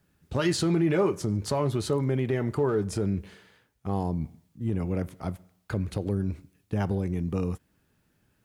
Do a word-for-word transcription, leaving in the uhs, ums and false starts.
plays so many notes and songs with so many damn chords. And, um, you know, what I've, I've come to learn dabbling in both.